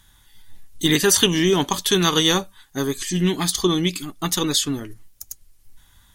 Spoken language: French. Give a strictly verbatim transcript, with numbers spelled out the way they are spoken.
Il est attribué en partenariat avec l'Union astronomique internationale.